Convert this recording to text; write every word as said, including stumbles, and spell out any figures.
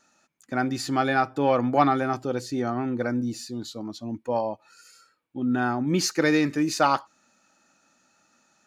grandissimo allenatore, un buon allenatore sì, ma non grandissimo, insomma, sono un po' un, un miscredente di Sacco.